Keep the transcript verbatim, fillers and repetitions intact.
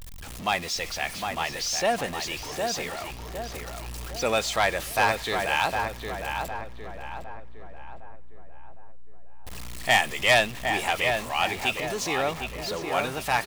Minus six x minus, minus seven is equal to zero. So let's try to factor that. And again, we have a product equal to zero, so one of the factors